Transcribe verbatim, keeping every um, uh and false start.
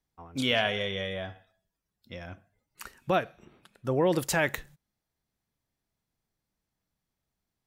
Yeah, yeah, yeah, yeah. Yeah. But the world of tech